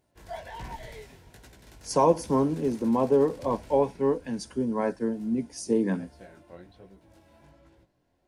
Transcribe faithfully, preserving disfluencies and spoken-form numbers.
Saltzman is the mother of author and screenwriter Nick Sagan.